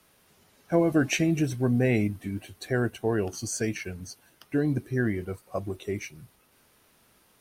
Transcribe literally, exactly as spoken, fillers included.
However, changes were made due to territorial cessations during the period of publication.